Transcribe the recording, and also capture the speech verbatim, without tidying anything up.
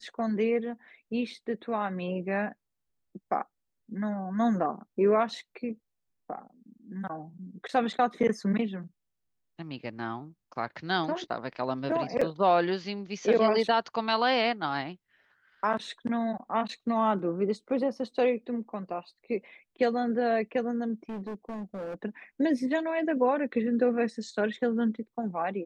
esconder isto da tua amiga, pá, não, não dá. Eu acho que, pá, não. Gostavas que ela te fizesse o mesmo? Amiga, não. Claro que não. Então, Gostava que ela me então abrisse eu, os olhos e me visse a eu acho, realidade como ela é, não é? acho que não, acho que não há dúvidas. Depois dessa história que tu me contaste, que, que ele anda, que ele anda metido com, com outra, mas já não é de agora que a gente ouve essas histórias que ele anda metido com várias.